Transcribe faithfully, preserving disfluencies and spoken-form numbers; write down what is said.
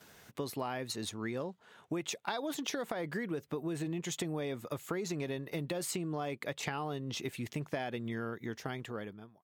people's lives as real, which I wasn't sure if I agreed with, but was an interesting way of, of phrasing it, and, and does seem like a challenge if you think that and you're you're trying to write a memoir.